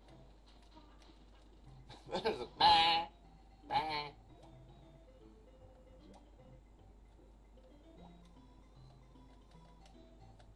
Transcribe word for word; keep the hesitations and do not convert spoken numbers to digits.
There's a bah, bah.